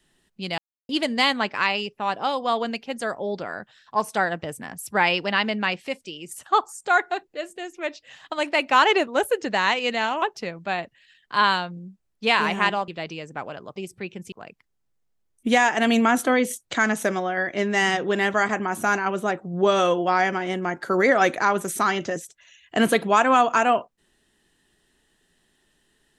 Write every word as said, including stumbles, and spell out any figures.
you know, even then, like I thought, oh, well, when the kids are older, I'll start a business, right? When I'm in my fifties, I'll start a business, which I'm like, thank God I didn't listen to that, you know, I want to, but um, yeah, yeah, I had all these ideas about what it looked, these preconceived like. Yeah. And I mean, my story's kind of similar in that whenever I had my son, I was like, whoa, why am I in my career? Like I was a scientist and it's like, why do I, I don't,